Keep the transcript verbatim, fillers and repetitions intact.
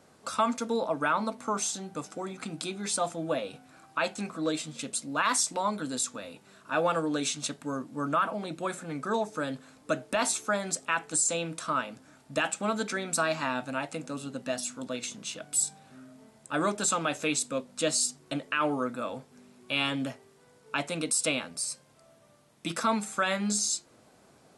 comfortable around the person before you can give yourself away. I think relationships last longer this way. I want a relationship where we're not only boyfriend and girlfriend, but best friends at the same time. That's one of the dreams I have, and I think those are the best relationships. I wrote this on my Facebook just an hour ago, and I think it stands. Become friends